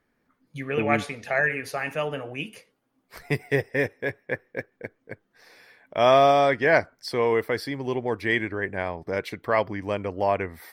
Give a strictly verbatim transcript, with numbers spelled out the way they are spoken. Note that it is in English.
You really watched the entirety of Seinfeld in a week? uh, yeah. So if I seem a little more jaded right now, that should probably lend a lot of